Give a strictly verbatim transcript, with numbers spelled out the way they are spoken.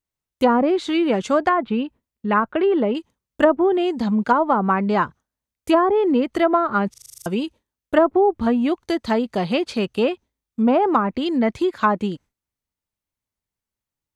ત્યારે શ્રી યશોદાજી લાકડી લઈ પ્રભુને ધમકાવવા માંડ્યા. ત્યારે નેત્રમાં આંસુ આવી પ્રભુ ભયયુક્ત થઈ કહે છે કે, મેં માટી નથી ખાધી.